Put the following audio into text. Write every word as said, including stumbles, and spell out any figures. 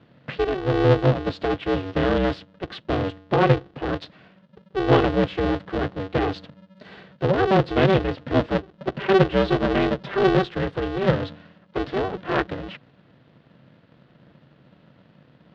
repeated removal of the statue's various exposed body parts, one of which you have correctly guessed. The whereabouts of any of these pilfered appendages have remained a town mystery for years, until a package